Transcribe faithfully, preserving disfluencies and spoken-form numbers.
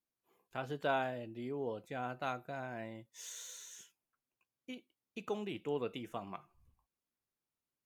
它是在离我家大概一一公里多的地方嘛。